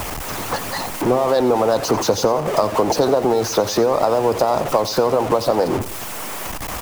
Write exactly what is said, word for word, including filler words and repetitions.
No havent nomenat successor, el Consell d'Administració ha de votar pel seu reemplaçament.